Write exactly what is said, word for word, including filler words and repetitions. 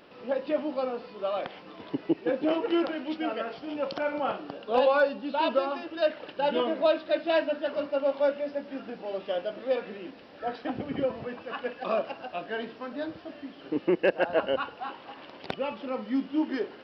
Я тебе в ухо носу, давай. Я тебя убью этой бутылкой. Ты мне в карман. Давай, иди сюда. Да ты, блядь, даже ты хочешь качать, за всякую с тобой ходит, если пизды получает. Например, гриль. Так что не уебывайся. А корреспондент что пишет? Завтра в Ютубе